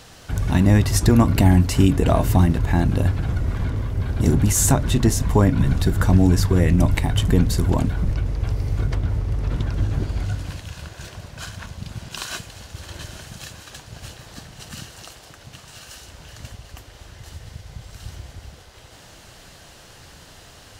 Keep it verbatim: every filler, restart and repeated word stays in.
I know it is still not guaranteed that I'll find a panda. It will be such a disappointment to have come all this way and not catch a glimpse of one.